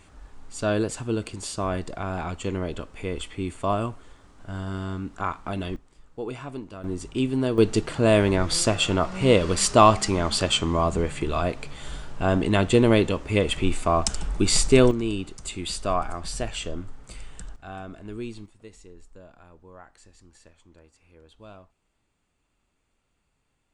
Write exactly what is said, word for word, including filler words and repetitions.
So let's have a look inside uh, our generate dot P H P file. Um, ah, I know. What we haven't done is, even though we're declaring our session up here, we're starting our session rather, if you like, um, in our generate dot P H P file, we still need to start our session. Um, and the reason for this is that uh, we're accessing session data here as well.